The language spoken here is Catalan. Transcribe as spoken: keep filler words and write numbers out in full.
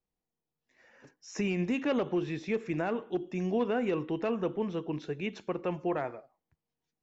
S'hi indica la posició final obtinguda i el total de punts aconseguits per temporada.